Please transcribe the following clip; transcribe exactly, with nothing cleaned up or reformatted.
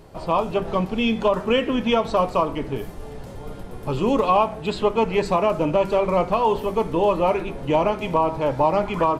साल जब company incorporate हुई थी आप सात साल के थे हजूर, आप जिस वक्त ये सारा धंधा चल रहा था उस वक्त दो हज़ार ग्यारह की बात है, बारह की बात